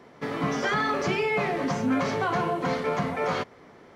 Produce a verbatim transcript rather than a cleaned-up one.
Some tears must fall.